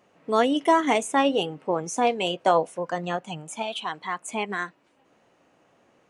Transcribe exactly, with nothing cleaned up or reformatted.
我依家喺西營盤西尾道，附近有停車場泊車嗎